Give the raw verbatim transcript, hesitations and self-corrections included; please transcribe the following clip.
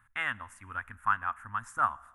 and I'll see what I can find out for myself.